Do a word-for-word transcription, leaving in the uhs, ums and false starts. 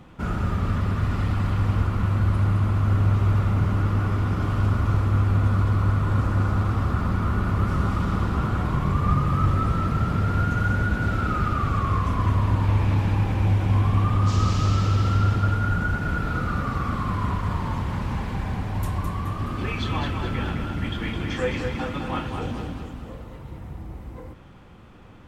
And the platform.